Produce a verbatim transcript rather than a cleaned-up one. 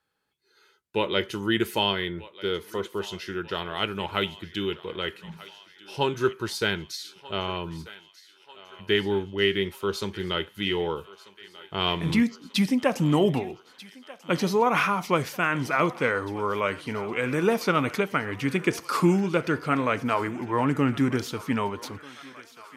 But like to redefine the first person shooter genre, I don't know how you could do it, but like one hundred percent um they were waiting for something like V R. Um, and do you do you think that's noble? Like, there's a lot of Half-Life fans out there who are like, you know, they left it on a cliffhanger. Do you think it's cool that they're kind of like, no, we, we're only going to do this if, you know, it's a,